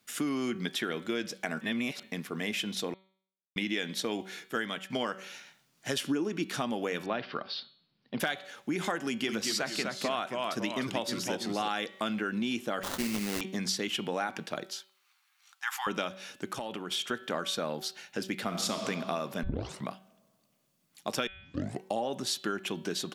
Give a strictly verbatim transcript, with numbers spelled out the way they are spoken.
food, material goods, anonymity, information, social media, and so very much more, has really become a way of life for us. In fact, we hardly give, we a, give second a second thought, thought to the impulses, the impulses that lie underneath our seemingly insatiable appetites. Therefore, the, the call to restrict ourselves has become something of an anathema. I'll tell you, all the spiritual disciplines